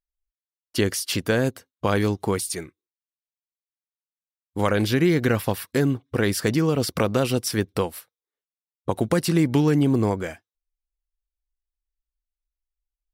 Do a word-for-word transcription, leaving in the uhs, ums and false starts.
Текст читает Павел Костин. В оранжерее графов Н происходила распродажа цветов. Покупателей было немного.